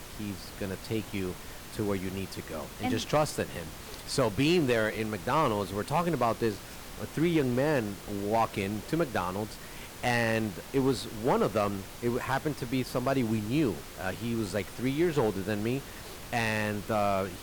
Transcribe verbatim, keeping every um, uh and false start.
he's going to take you to where you need to go, and, and just trust in him. So being there in McDonald's, we're talking about this, uh, three young men walk into McDonald's, and it was one of them, it happened to be somebody we knew. Uh, he was like three years older than me, and uh,